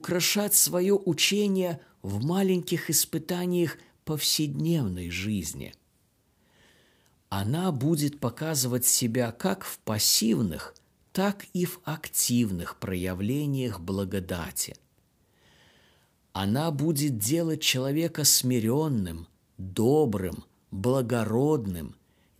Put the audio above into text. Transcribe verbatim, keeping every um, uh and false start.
украшать свое учение в маленьких испытаниях повседневной жизни. Она будет показывать себя как в пассивных, так и в активных проявлениях благодати. Она будет делать человека смиренным, добрым, благородным,